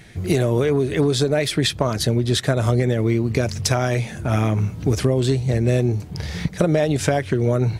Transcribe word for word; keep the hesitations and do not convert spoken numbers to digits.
You know, it was it was a nice response, and we just kind of hung in there. We, we got the tie um, with Rosie, and then kind of manufactured one